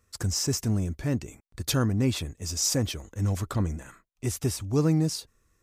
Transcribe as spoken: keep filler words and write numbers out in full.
is consistently impending, determination is essential in overcoming them. It's this willingness